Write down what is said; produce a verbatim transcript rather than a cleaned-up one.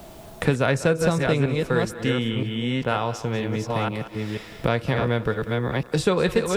Because I said something first D that also made me think it, but I can't remember. Remember? So if it's